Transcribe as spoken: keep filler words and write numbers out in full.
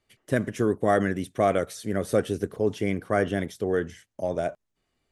temperature requirement of these products, you know, such as the cold chain, cryogenic storage, all that.